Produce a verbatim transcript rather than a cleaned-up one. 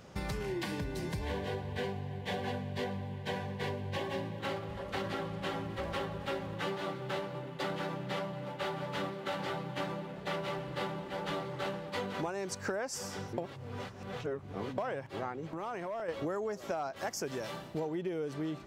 My name's Chris. Oh. Sure. How are you? Ronnie. Ronnie, how are you? We're with uh, ExoJet. What we do is we